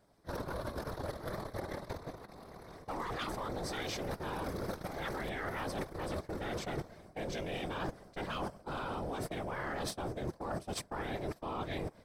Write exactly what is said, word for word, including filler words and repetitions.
The World Health Organization uh, every year has a, has a convention in Geneva to help uh, with the awareness of the importance of spraying and fogging